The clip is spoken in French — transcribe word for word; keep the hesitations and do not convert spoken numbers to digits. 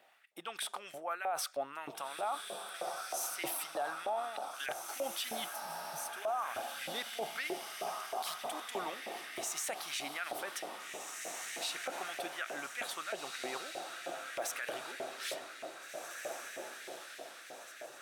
Et donc ce qu'on voit là, ce qu'on entend là, c'est finalement la continuité de l'histoire, d'une épopée qui tout au long, et c'est ça qui est génial en fait, je sais pas comment te dire, le personnage, donc le héros, Pascal Rigaud,